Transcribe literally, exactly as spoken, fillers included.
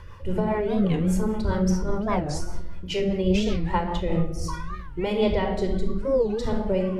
to varying and sometimes complex germination patterns, many adapted to cool temperate